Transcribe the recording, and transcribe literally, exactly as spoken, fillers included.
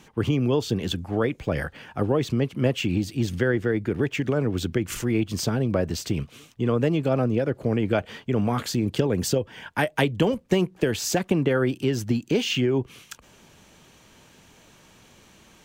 Raheem Wilson is a great player. Uh, Royce Metchie, he's he's very, very good. Richard Leonard was a big free agent signing by this team. You know, and then you got on the other corner, you got, you know, Moxie and Killing. So I, I don't think their secondary is the issue.